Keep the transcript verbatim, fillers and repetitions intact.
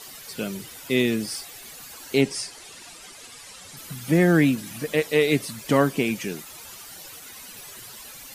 system is it's very it's Dark Ages.